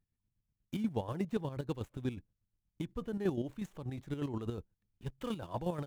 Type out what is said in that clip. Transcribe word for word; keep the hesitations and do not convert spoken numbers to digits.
ഈ വാണിജ്യ വാടക വസ്തുവിൽ ഇപ്പൊ തന്നെ ഓഫീസ് ഫർണിച്ചറുകൾ ഉള്ളത് എത്ര ലാഭമാണ്!